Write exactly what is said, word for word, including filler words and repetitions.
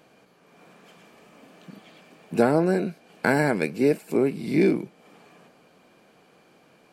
Darling, I have a gift for you.